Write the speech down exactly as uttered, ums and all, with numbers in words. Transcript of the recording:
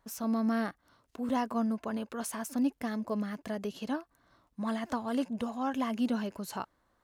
समयमा पुरा गर्नुपर्ने प्रशासनिक कामको मात्रा देखेर मलाई त अलिक डर लागिरहेको छ।